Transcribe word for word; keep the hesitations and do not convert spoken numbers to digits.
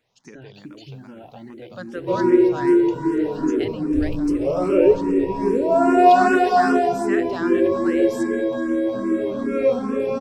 tieteilijänä usein annetaan. But the born replied, any right to it. Jonah found and sat down in a place